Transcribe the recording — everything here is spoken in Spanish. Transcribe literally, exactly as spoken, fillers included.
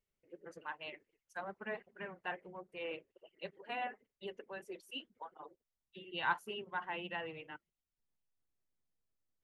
yo creo que es más género. Sabes pre preguntar como que es mujer y yo te puedo decir sí o no. Y así vas a ir adivinando.